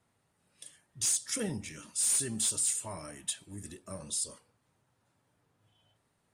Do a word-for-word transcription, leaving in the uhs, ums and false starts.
The stranger seemed satisfied with the answer.